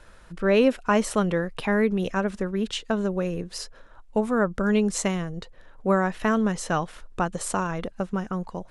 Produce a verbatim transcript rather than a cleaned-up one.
Brave Icelander carried me out of the reach of the waves, over a burning sand, where I found myself by the side of my uncle.